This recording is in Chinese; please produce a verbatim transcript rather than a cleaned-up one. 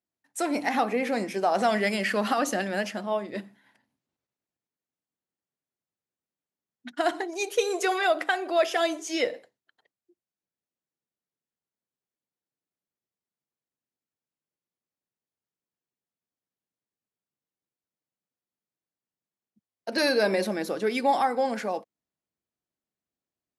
作品爱好这一说你知道，像我直接跟你说吧，我喜欢里面的陈浩宇，一听你就没有看过上一季。啊，对对对，没错没错，就是一公二公的时候，